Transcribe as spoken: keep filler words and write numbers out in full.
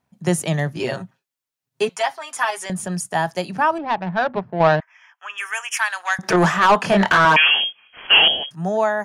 this interview. Yeah. It definitely ties in some stuff that you probably haven't heard before when you're really trying to work through how can I more